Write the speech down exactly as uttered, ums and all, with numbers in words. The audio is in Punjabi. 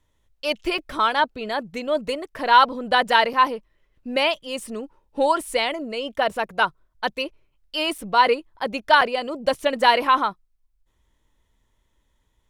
ਇੱਥੇ ਖਾਣਾ ਪੀਣਾ ਦਿਨੋ ਦਿਨ ਖ਼ਰਾਬ ਹੁੰਦਾ ਜਾ ਰਿਹਾ ਹੈ, ਮੈਂ ਇਸ ਨੂੰ ਹੋਰ ਸਹਿਣ ਨਹੀਂ ਕਰ ਸਕਦਾ ਅਤੇ ਇਸ ਬਾਰੇ ਅਧਿਕਾਰੀਆਂ ਨੂੰ ਦੱਸਣ ਜਾ ਰਿਹਾ ਹਾਂ